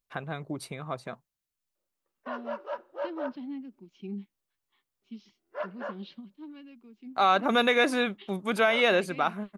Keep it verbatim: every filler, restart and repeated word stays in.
弹弹古琴好像。呃，对方家那个古琴，其实我不想说他们的古琴啊，他们那个是不不专业的是吧？